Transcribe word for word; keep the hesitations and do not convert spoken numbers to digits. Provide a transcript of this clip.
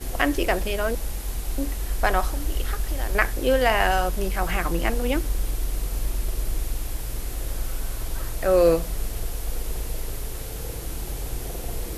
ăn chị cảm thấy nó và nó không bị hắc hay là nặng như là mì hảo hảo mình ăn đâu nhá. Ừ.